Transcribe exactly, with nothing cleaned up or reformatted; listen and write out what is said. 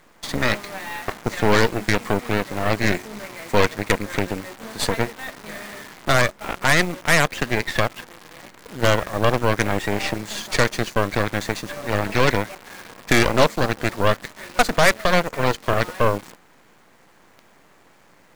smack before it would be appropriate, in our view, for it to be given freedom to city. Now, I'm, I absolutely accept that a lot of organisations, churches, volunteer organisations, they are in Georgia, do an awful lot of good work as a byproduct or as part of